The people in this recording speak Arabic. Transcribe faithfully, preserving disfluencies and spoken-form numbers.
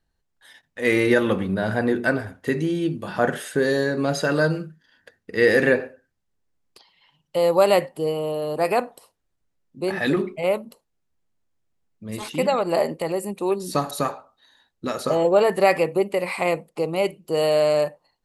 إيه، يلا بينا. هنبقى انا هبتدي بحرف آه، مثلا آه، الر. آه، ولد آه، رجب. بنت حلو. رحاب. صح ماشي. كده ولا انت لازم تقول؟ صح صح. لا آه، صح. ولد رجب، بنت رحاب، جماد آه،